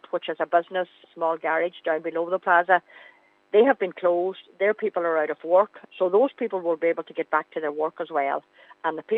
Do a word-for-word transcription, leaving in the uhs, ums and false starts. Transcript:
which is a business, small garage down below the plaza. They have been closed. Their people are out of work. So those people will be able to get back to their work as well. And the people